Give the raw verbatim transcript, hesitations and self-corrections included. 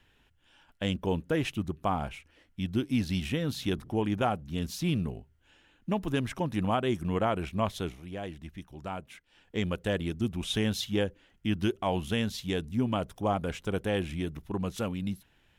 Em contexto de paz e de exigência de qualidade de ensino, não podemos continuar a ignorar as nossas reais dificuldades em matéria de docência e de ausência de uma adequada estratégia de formação inicial.